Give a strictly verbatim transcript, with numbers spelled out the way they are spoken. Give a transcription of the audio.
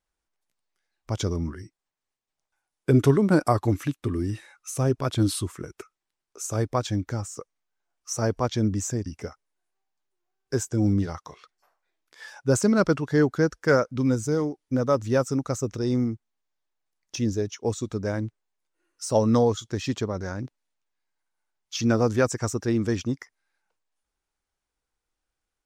Pacea Domnului. Într-o lume a conflictului, să ai pace în suflet, să ai pace în casă, să ai pace în biserică, este un miracol. De asemenea, pentru că eu cred că Dumnezeu ne-a dat viață nu ca să trăim cincizeci, o sută de ani sau nouă sute și ceva de ani, ci ne-a dat viață ca să trăim veșnic.